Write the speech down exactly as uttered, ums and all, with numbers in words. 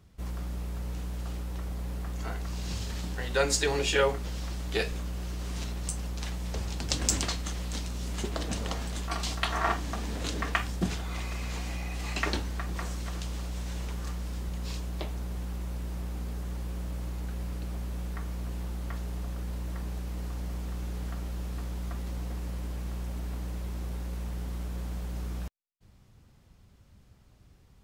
Alright. Are you done stealing the show? Get.